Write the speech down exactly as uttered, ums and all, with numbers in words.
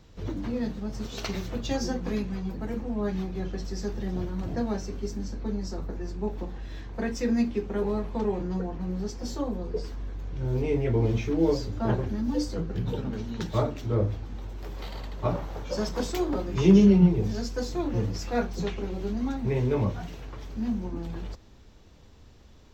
дев'ять двадцять чотири. Під час затримання, перебування в якості затриманого до вас якісь незаконні заходи з боку працівників правоохоронного органу застосовувалися? Ні, не було нічого. Скарг немає з цього приводу? А, да. А? Застосовували? Ні, ні, ні, ні. Застосовували? Скарг з цього приводу немає? Ні, немає. Не було.